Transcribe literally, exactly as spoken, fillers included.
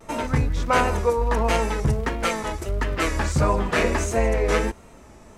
Reach my goal, so they say.